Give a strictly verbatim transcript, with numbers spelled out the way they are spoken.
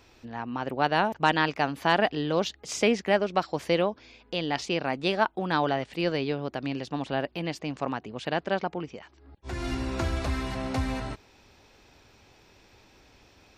La madrugada van a alcanzar los seis grados bajo cero en la sierra. Llega una ola de frío, de ello también les vamos a hablar en este informativo. Será tras la publicidad.